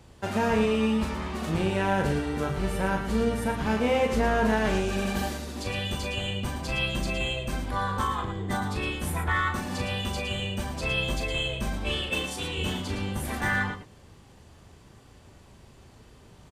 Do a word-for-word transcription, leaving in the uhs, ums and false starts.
高いリアルはふさふさ影じゃない。じじじじごほんのじさま。じじじじ凛々しいじさま。